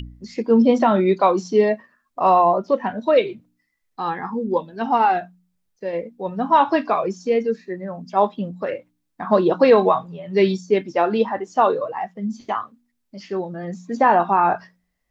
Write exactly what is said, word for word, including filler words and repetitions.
是更偏向于搞一些呃座谈会啊、呃然后我们的话，对我们的话会搞一些就是那种招聘会，然后也会有往年的一些比较厉害的校友来分享。但是我们私下的话，